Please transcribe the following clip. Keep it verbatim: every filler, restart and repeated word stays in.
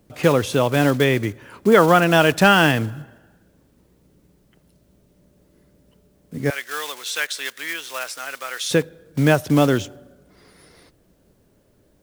kill herself and her baby. We are running out of time. We got a girl that was sexually abused last night about her sick meth mother's